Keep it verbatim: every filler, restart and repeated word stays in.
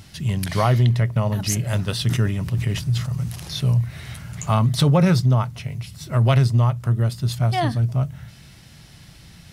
in driving technology Absolutely. And the security implications from it. So, um, so what has not changed, or what has not progressed as fast yeah. as I thought?